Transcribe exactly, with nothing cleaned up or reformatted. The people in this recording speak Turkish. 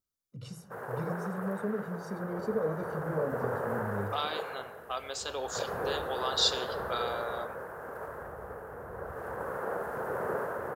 İki, birinci sezondan sonra ikinci sezona geçerek arada filmi vardı diye hatırlıyorum. Aynen. Abi mesela o filmde olan şey... Ee...